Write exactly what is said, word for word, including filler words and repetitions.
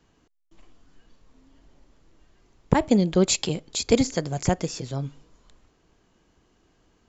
папины дочки четыреста двадцатый сезон